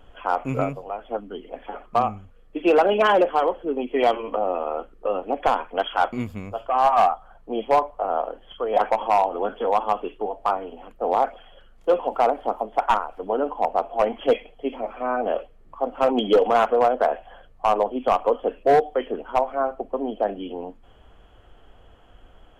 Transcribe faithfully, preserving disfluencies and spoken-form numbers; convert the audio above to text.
ครับตรงราชบุรีนะครับก็จริงๆแล้วง่ายๆเลยครับก็คือมีเตรียมเอ่อเอ่อหน้ากากนะครับแล้วก็มีพวกเอ่อสเปรย์แอลกอฮอล์หรือว่าเจลแอลกอฮอล์ติดตัวไปนะครับแต่ว่าเรื่องของการรักษาความสะอาดหรือว่าเรื่องของแบบ point check ที่ทางห้างเนี่ยค่อนข้างมีเยอะมากไม่ว่าแต่พอลงที่จอดรถเสร็จปุ๊บไปถึงเข้าห้างปุ๊บก็มีการยิง